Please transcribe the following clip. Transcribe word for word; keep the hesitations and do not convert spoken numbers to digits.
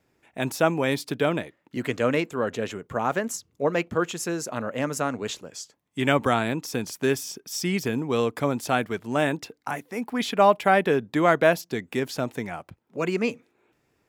and some ways to donate. You can donate through our Jesuit province or make purchases on our Amazon wish list. You know, Brian, since this season will coincide with Lent, I think we should all try to do our best to give something up. What do you mean?